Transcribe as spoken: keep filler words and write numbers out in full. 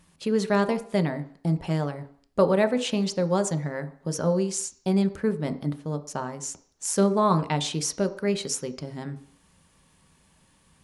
She was rather thinner and paler, but whatever change there was in her was always an improvement in Philip's eyes, so long as she spoke graciously to him.